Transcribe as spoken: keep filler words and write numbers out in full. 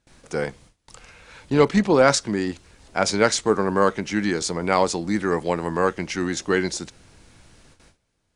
day. You know, people ask me, as an expert on American Judaism and now as a leader of one of American Jewry's great institutions,